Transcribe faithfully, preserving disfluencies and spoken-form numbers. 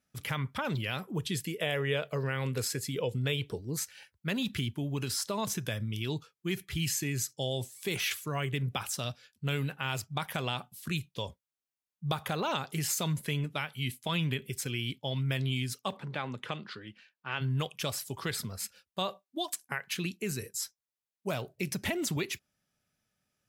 Of Campania, which is the area around the city of Naples, many people would have started their meal with pieces of fish fried in batter known as bacalà fritto. Bacalà is something that you find in Italy on menus up and down the country, and not just for Christmas. But what actually is it? Well, it depends which